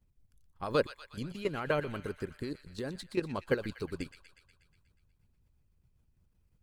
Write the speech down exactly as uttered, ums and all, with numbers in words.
அவர் இந்திய நாடாளுமன்றத்திற்கு ஜஞ்கிர் மக்களவைத் தொகுதி